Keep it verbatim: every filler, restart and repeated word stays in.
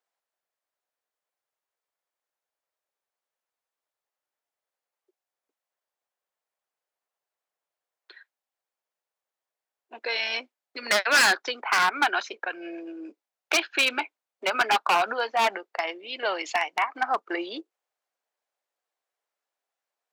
Ô kê. Nhưng nếu mà trinh thám mà nó chỉ cần kết phim ấy, nếu mà nó có đưa ra được cái lời giải đáp nó hợp lý